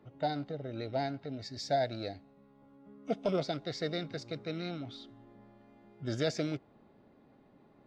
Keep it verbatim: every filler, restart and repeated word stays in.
importante, relevante, necesaria, pues por los antecedentes que tenemos. Desde hace mucho